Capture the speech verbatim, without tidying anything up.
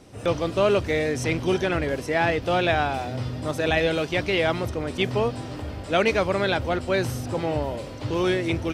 Con todo lo que se inculca en la universidad y toda la, no sé, la ideología que llevamos como equipo, la única forma en la cual puedes como tú inculcar